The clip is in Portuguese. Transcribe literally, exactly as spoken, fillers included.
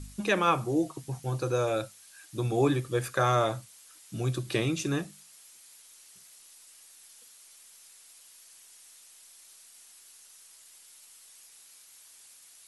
queimar a boca por conta da, do molho, que vai ficar muito quente, né?